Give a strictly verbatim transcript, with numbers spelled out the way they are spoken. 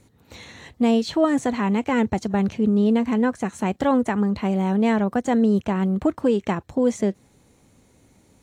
ในช่วงสถานการณ์ปัจจุบันคืนนี้นะคะนอกจากสายตรงจากเมืองไทยแล้วเนี่ยเราก็จะมีการพูดคุยกับผู้สื่อ